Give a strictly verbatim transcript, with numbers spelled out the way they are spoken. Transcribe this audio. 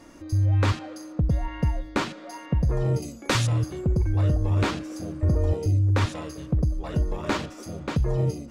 Cold, silent, light, light, full, cold, silent, light, light, full, cold,